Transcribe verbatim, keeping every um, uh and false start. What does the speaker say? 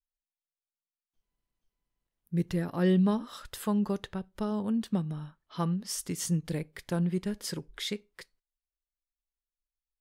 Mit der Allmacht von Gott Papa und Mama haben's diesen Dreck dann wieder zurückgeschickt.